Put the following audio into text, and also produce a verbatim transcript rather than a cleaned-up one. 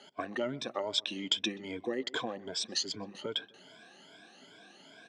I'm going to ask you to do me a great kindness, Missus Mumford.